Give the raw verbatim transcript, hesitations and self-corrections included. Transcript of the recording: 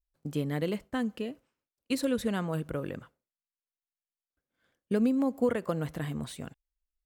llenar el estanque y solucionamos el problema. Lo mismo ocurre con nuestras emociones.